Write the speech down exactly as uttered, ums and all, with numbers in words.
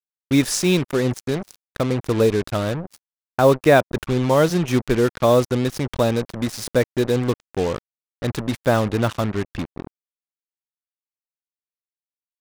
We have seen, for instance, coming to later times, how a gap between Mars and Jupiter caused a missing planet to be suspected and looked for, and to be found in a hundred people.